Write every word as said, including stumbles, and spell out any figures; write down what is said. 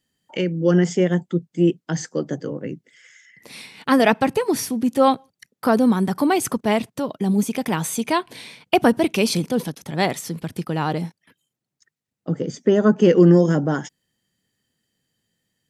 E buonasera a tutti ascoltatori. Allora, partiamo subito con la domanda: come hai scoperto la musica classica e poi perché hai scelto il flauto traverso in particolare? Okay, spero che un'ora bas